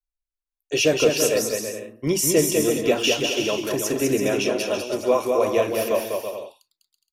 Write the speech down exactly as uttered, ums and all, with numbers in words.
Jacob Sen, ni celle d'une oligarchie ayant précédé l'émergence d'un pouvoir royal fort.